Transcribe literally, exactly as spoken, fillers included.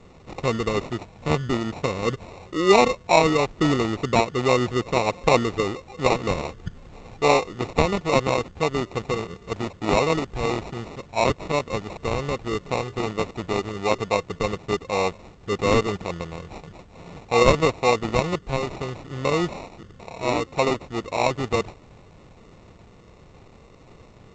Candidates have been said. What are your feelings about the rise of our candidates right now? Well, the Senate has now studied against the other persons outside of the Senate to attempt to investigate what about the benefit of the voting combination. However, for the younger persons, most uh, colleagues would argue that